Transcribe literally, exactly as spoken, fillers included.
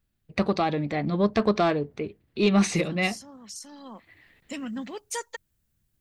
行ったことあるみたいな、登ったことあるって言いますよね。そうそうそう。でも登っちゃった